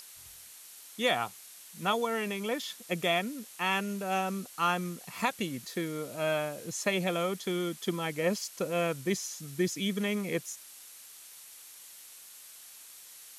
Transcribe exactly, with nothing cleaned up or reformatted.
Yeah, now we're in English again, and um, I'm happy to uh, say hello to to my guest uh, this this evening. It's